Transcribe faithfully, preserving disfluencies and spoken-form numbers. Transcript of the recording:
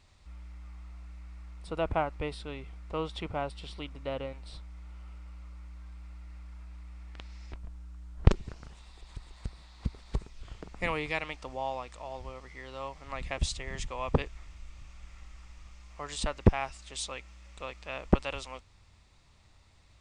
So that path, basically, those two paths just lead to dead ends. Anyway, you gotta make the wall like all the way over here though, and like have stairs go up it. Or just have the path just like go like that, but that doesn't look